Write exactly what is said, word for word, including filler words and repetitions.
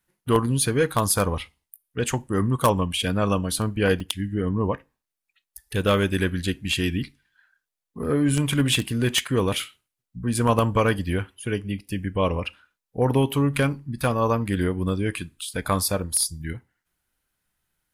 Dördüncü seviye kanser var. Ve çok bir ömrü kalmamış. Yani nereden baksan bir aylık gibi bir ömrü var. Tedavi edilebilecek bir şey değil. Böyle üzüntülü bir şekilde çıkıyorlar. Bizim adam bara gidiyor. Sürekli gittiği bir bar var. Orada otururken bir tane adam geliyor. Buna diyor ki işte kanser misin diyor.